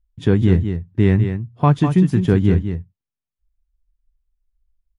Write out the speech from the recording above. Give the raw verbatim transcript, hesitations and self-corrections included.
者也，莲，花之君子者也。